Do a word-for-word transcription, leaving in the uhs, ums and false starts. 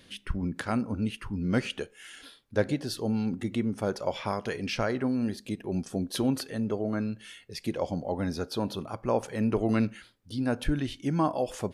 tun kann und nicht tun möchte. Da geht es um gegebenenfalls auch harte Entscheidungen, es geht um Funktionsänderungen, es geht auch um Organisations- und Ablaufänderungen, die natürlich immer auch